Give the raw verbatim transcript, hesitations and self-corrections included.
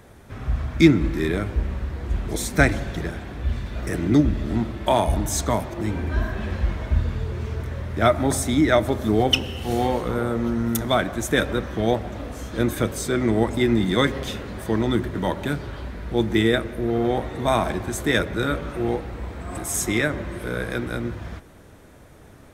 yndigere og sterkere enn noen annen skapning. Jeg må si jeg har fått lov å um, være til stede på en fødsel nå i New York for noen uker tilbake, og det å være til stede og se en, en